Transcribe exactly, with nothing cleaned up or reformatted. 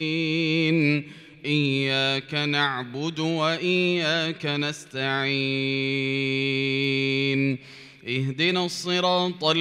إياك نعبد وإياك نستعين اهدنا الصراط